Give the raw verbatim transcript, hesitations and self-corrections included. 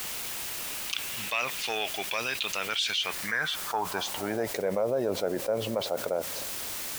Balkh fou ocupada i tot haver-se sotmès fou destruïda i cremada i els habitants massacrats.